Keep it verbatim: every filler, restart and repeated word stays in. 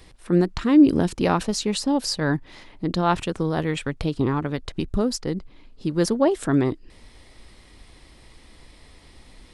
From the time you left the office yourself, sir, until after the letters were taken out of it to be posted, he was away from it.